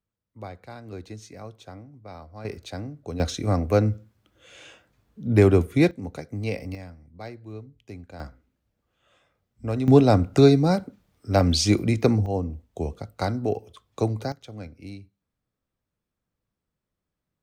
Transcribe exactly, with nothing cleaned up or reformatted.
Bài ca Người chiến sĩ áo trắng và Hoa hệ trắng của nhạc sĩ Hoàng Vân đều được viết một cách nhẹ nhàng, bay bướm, tình cảm. Nó như muốn làm tươi mát, làm dịu đi tâm hồn của các cán bộ công tác trong ngành y.